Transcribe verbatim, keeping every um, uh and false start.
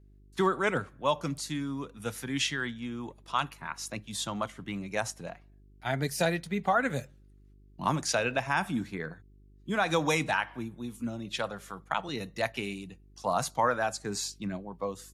Stuart Ritter, welcome to the Fiduciary U podcast. Thank you so much for being a guest today. I'm excited to be part of it. Well, I'm excited to have you here. You and I go way back. We, we've known each other for probably a decade plus. Part of that's because, you know, we're both